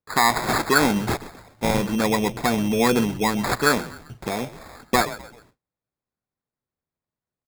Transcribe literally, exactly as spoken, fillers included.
cross strings, and you know when we're playing more than one string, okay? But